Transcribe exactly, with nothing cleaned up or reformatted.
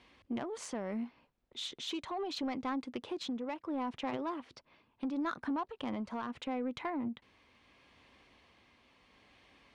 No, sir. Sh- she told me she went down to the kitchen directly after I left, and did not come up again until after I returned.